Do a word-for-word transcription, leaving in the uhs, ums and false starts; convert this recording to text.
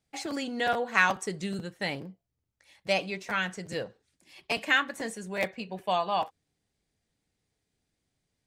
actually know how to do the thing that you're trying to do. And competence is where people fall off.